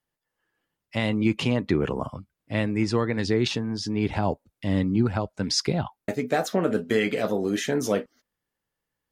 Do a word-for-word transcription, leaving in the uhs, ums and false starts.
And you can't do it alone. And these organizations need help, and you help them scale. I think that's one of the big evolutions. Like